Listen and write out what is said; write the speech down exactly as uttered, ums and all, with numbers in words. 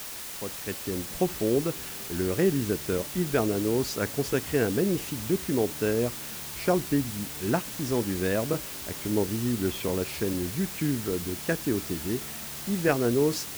Foi chrétienne profonde, le réalisateur Yves Bernanos a consacré un magnifique documentaire, Charles Péguy, l'artisan du verbe, actuellement visible sur la chaîne YouTube de K T O T V. Yves Bernanos